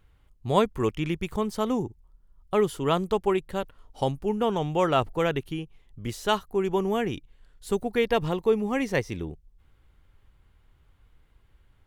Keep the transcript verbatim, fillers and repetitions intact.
মই প্ৰতিলিপিখন চালো আৰু চূড়ান্ত পৰীক্ষাত সম্পূৰ্ণ নম্বৰ লাভ কৰা দেখি বিশ্বাস কৰিব নোৱাৰি চকুকেইটা ভালকৈ মোহাৰি চাইছিলোঁ।